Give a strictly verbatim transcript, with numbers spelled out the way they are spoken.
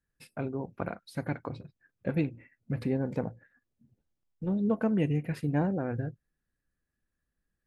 algo para sacar cosas. En fin, me estoy yendo del tema. No, no cambiaría casi nada, la verdad.